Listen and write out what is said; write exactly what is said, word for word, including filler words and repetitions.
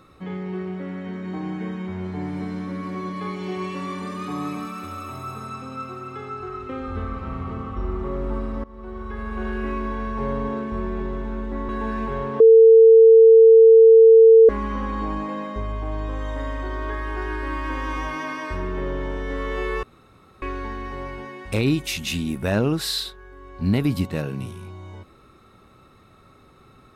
H G Wells, Neviditelný.